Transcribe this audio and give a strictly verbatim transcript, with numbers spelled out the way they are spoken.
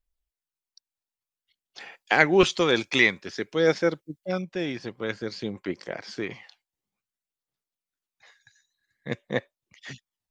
A gusto del cliente, se puede hacer picante y se puede hacer sin picar, sí.